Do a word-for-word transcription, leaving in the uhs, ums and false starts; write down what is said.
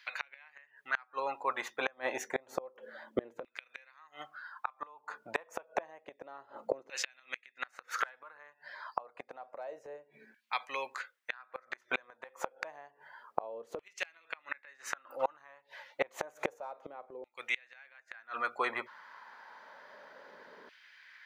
रखा गया है। मैं आप लोगों को डिस्प्ले में स्क्रीनशॉट मेंशन कर दे रहा हूं। आप लोग देख सकते हैं कितना कौन सा चैनल में कितना सब्सक्राइबर है और कितना प्राइस है। आप लोग यहां पर डिस्प्ले में देख सकते हैं और सभी चैनल का मोनेटाइजेशन ऑन है। एडसेंस के साथ में आप लोगों को दिया जाएगा। चैनल में कोई भी